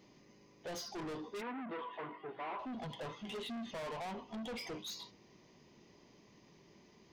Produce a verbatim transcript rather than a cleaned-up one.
Das Kolloquium wird von privaten und öffentlichen Förderern unterstützt.